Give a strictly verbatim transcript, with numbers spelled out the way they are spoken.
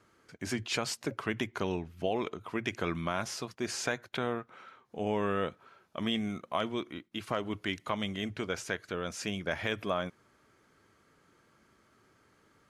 Is it just the critical vol critical mass of this sector, or, I mean, I would, if I would be coming into the sector and seeing the headline,